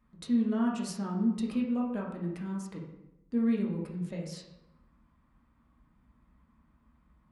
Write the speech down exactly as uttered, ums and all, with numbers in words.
Too large a sum to keep locked up in a casket, the reader will confess.